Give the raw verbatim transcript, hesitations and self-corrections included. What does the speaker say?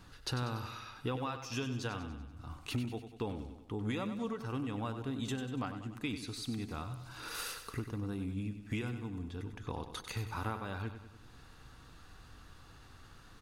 자, 영화 주전장, 김복동, 또 위안부를 다룬 영화들은 이전에도 많이 좀 꽤 있었습니다. 그럴 때마다 이 위안부 문제를 우리가 어떻게 바라봐야 할